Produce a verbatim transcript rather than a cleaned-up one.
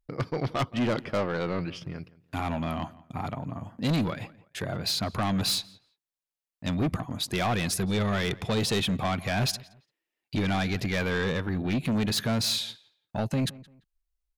Why would you not cover it? I don't understand. I don't know. I don't know. Anyway, Travis, I promise, and we promise the audience that we are a PlayStation podcast. You and I get together every week and we discuss all things